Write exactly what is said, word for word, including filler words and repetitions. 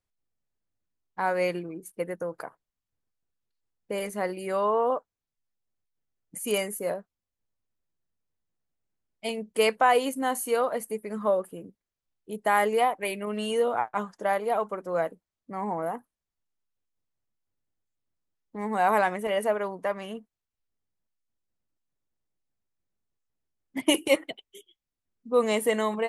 A ver, Luis, ¿qué te toca? Te salió ciencia. ¿En qué país nació Stephen Hawking? ¿Italia, Reino Unido, A- Australia o Portugal? No jodas. No jodas, ojalá me saliera esa pregunta a mí. Con ese nombre.